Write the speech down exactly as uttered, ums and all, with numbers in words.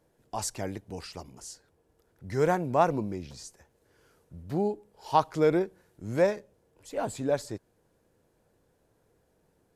askerlik borçlanması. Gören var mı mecliste? Bu hakları ve siyasiler seçiyor.